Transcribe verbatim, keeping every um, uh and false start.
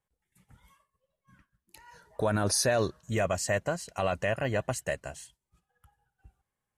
Quan al cel hi ha bassetes, a la terra hi ha pastetes.